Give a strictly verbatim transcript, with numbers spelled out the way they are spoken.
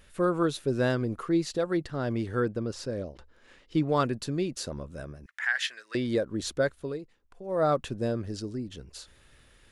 Fervors for them increased every time he heard them assailed. He wanted to meet some of them and, passionately yet respectfully, pour out to them his allegiance.